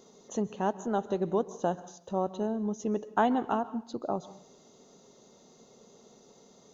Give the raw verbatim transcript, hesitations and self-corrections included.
Sind Kerzen auf der Geburtstagstorte, muss sie mit einem Atemzug aus.